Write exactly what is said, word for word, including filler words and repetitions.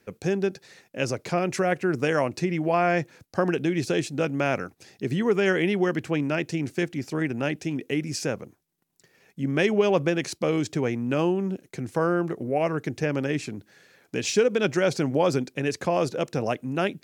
Dependent as a contractor there on T D Y, permanent duty station, doesn't matter. If you were there anywhere between nineteen fifty-three to nineteen eighty-seven, you may well have been exposed to a known confirmed water contamination that should have been addressed and wasn't, and it's caused up to like